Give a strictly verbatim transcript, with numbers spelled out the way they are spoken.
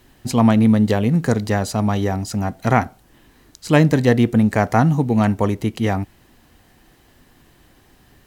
selama ini menjalin kerjasama yang sangat erat. Selain terjadi peningkatan hubungan politik yang